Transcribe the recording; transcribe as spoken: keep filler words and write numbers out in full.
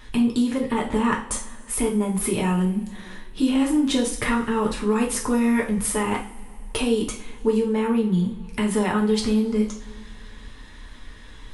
And even at that, said Nancy Ellen, he hasn't just come out right square and said, Kate, will you marry me, as I understand it?